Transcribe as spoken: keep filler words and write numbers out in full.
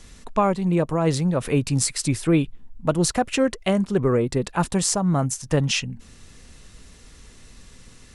part in the uprising of eighteen sixty-three, but was captured and liberated after some months' detention.